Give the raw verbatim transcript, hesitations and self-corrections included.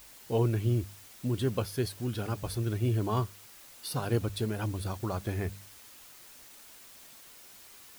ओह नहीं! मुझे बस से स्कूल जाना पसंद नहीं है माँ। सारे बच्चे मेरा मज़ाक उड़ाते हैं।